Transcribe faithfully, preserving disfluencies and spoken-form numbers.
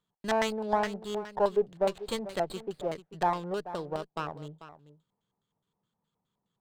Nine ꯋꯥꯟꯒꯤ COVID vaccine certificate download ꯇꯧꯕ ꯄꯥꯝꯃꯤ꯫